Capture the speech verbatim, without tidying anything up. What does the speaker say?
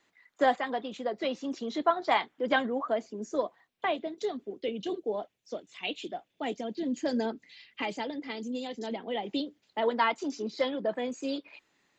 这三个地区的最新情势发展又将如何形塑拜登政府对于中国所采取的外交政策呢？海峡论坛今天邀请到两位来宾来为大家进行深入的分析。